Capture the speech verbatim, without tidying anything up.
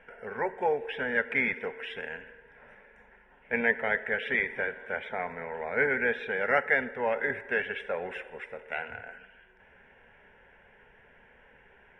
rukoukseen ja kiitokseen. Ennen kaikkea siitä, että saamme olla yhdessä ja rakentua yhteisestä uskosta tänään.